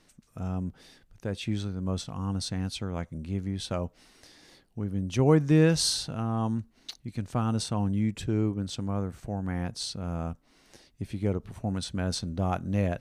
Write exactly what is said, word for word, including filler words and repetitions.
um, but that's usually the most honest answer I can give you. So we've enjoyed this. Um, you can find us on YouTube and some other formats uh, if you go to performance medicine dot net.